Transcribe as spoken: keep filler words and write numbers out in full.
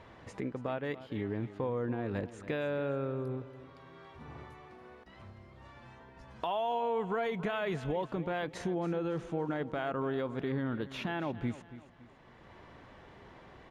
Let's think about it here in Fortnite. Let's go. Alright guys, welcome back to another Fortnite battle royale video here on the channel. Before